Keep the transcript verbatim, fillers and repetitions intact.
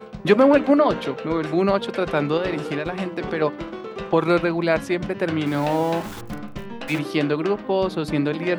Yo me vuelvo un ocho, me vuelvo un ocho tratando de dirigir a la gente, pero por lo regular siempre termino dirigiendo grupos o siendo el líder